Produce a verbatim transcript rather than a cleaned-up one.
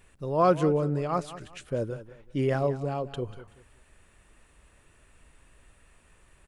The larger one, the ostrich feather, he held out to her.